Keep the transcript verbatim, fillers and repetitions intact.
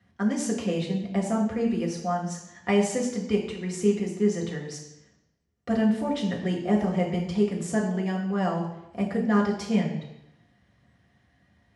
On this occasion, as on previous ones, I assisted Dick to receive his visitors, but unfortunately Ethel had been taken suddenly unwell and could not attend.